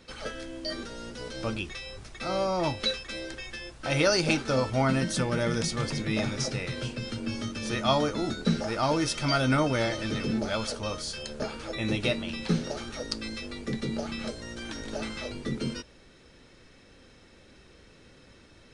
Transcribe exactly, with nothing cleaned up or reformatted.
Buggy. Oh. I really hate the hornets or whatever they're supposed to be in this stage. So they always, ooh, they always come out of nowhere, and they, ooh, that was close. And they get me.